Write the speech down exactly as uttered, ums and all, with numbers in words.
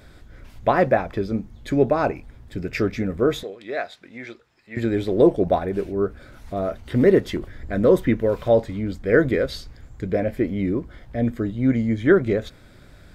by baptism to a body, to the church universal, yes, but usually usually there's a local body that we're uh, committed to, and those people are called to use their gifts to benefit you, and for you to use your gifts